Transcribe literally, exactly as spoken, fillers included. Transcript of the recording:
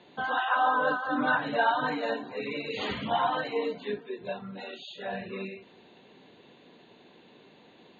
واسمع يا يزيد ما يجب دم الشهيد.